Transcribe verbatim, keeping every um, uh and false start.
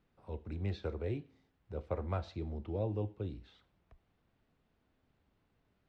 el primer servei de farmàcia mutual del país.